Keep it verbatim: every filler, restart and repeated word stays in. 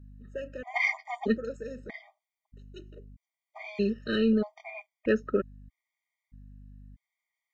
sacar el proceso. Ay, no, qué oscuro.